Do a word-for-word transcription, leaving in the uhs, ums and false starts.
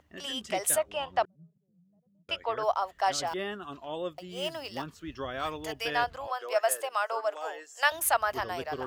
ಇಲ್ಲಿ ಕೆಲ್ಸಕ್ಕೆ ಅಂತ ಕೊಡೋ ಅವಕಾಶ ಏನು ಇಲ್ಲ. ಏನಾದ್ರೂ ಒಂದ್ ವ್ಯವಸ್ಥೆ ಮಾಡೋವರೆಗೂ ನಂಗ್ ಸಮಾಧಾನ ಇರಲ್ಲ.